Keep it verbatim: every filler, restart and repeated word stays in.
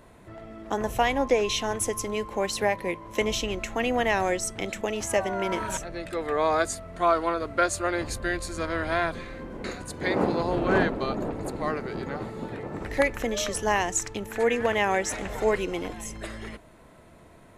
On the final day, Sean sets a new course record, finishing in twenty-one hours and twenty-seven minutes. I think overall, that's probably one of the best running experiences I've ever had. It's painful the whole way, but it's part of it, you know? Kurt finishes last in forty-one hours and forty minutes.